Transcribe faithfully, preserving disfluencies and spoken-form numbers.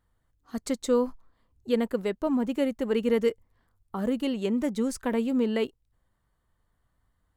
அச்சச்சோ, எனக்கு வெப்பம் அதிகரித்து வருகிறது. அருகில் எந்த ஜூஸ் கடையும் இல்லை.